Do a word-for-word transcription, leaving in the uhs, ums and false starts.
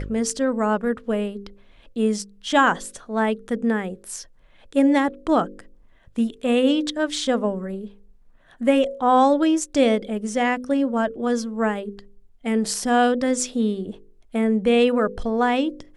Mister Robert Waite is just like the knights in that book, The Age of Chivalry. They always did exactly what was right, and so does he. And they were polite